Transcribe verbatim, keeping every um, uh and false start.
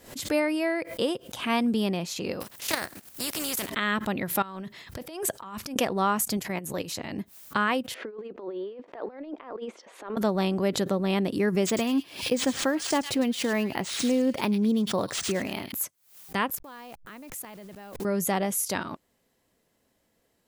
barrier, it can be an issue. Sure, you can use an app on your phone, but things often get lost in translation. I truly believe that learning at least some of the language of the land that you're visiting is the first step to ensuring a smooth and meaningful experience. That's why I'm excited about Rosetta Stone.